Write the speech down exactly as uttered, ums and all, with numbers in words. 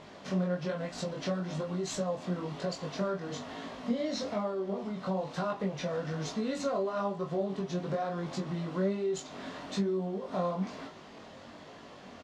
from Energetics and the chargers that we sell through Tesla Chargers. These are what we call topping chargers. These allow the voltage of the battery to be raised to um,